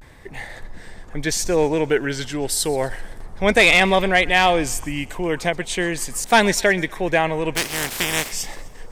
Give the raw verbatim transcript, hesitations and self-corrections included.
I'm just still a little bit residual sore. One thing I am loving right now is the cooler temperatures. It's finally starting to cool down a little bit here in Phoenix.